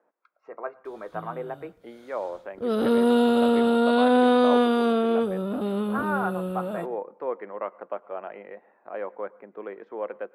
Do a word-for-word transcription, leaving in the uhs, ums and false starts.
Se pelasit Doom Eternalin läpi? Mm, joo, senkin pelin läpi, mutta vaikka läpi. Ah, totta. Tuo, tuokin urakka takana, ajokoekin tuli suoritettu.